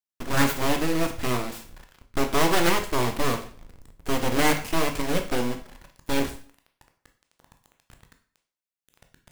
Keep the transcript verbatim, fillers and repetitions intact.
was leaving his parents, but they were not very good. They did not care to listen, and